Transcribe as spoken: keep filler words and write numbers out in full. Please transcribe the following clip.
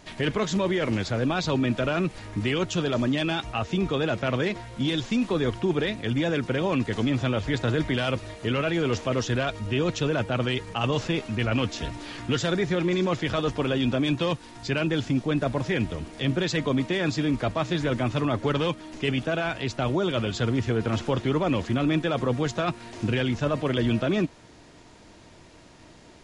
El próximo viernes, además, aumentarán de ocho de la mañana a cinco de la tarde y el cinco de octubre, el día del pregón, que comienzan las fiestas del Pilar, el horario de los paros será de ocho de la tarde a doce de la noche. Los servicios mínimos fijados por el Ayuntamiento serán del cincuenta por ciento. Empresa y comité han sido incapaces de alcanzar un acuerdo que evitara esta huelga del servicio de transporte urbano. Finalmente, la propuesta realizada por el Ayuntamiento